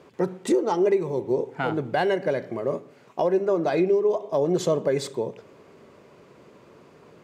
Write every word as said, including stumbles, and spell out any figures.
ಪ್ರತಿಯೊಂದು ಅಂಗಡಿಗೆ ಹೋಗು, ಒಂದು ಬ್ಯಾನರ್ ಕಲೆಕ್ಟ್ ಮಾಡು, ಅವರಿಂದ ಒಂದು ಐನೂರು ಒಂದು ಸಾವಿರ ರೂಪಾಯಿ ಇಸ್ಕೋ.